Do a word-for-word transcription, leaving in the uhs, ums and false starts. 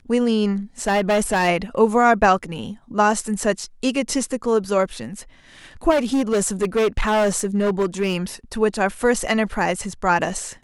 We lean, side by side, over our balcony, lost in such egotistical absorptions, quite heedless of the great palace of noble dreams to which our first enterprise has brought us.